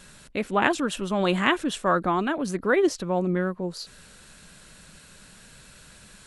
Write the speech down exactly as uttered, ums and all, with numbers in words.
If Lazarus was only half as far gone, that was the greatest of all the miracles.